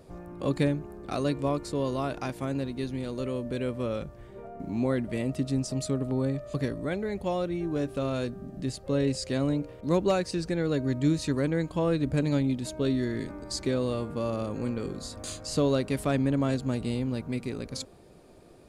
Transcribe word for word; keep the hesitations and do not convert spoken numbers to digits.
Okay, I like voxel a lot. I find that it gives me a little bit of a more advantage in some sort of a way. Okay, rendering quality with uh display scaling. Roblox is gonna like reduce your rendering quality depending on you display your scale of uh windows. So like if I minimize my game, like make it like a